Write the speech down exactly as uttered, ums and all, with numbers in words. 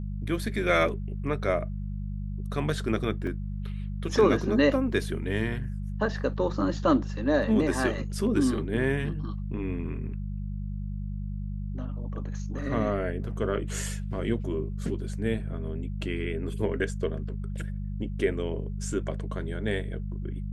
業績がなんか芳しくなくなって、途中なくなったんですよね。確か倒産したんですよね。そうですよ、はい、そうですよね。うん。うんうん、なるほどですね。はい。だから、まあ、よくそうですね、あの日系のレストランとか、日系のスーパーとかにはね、よく行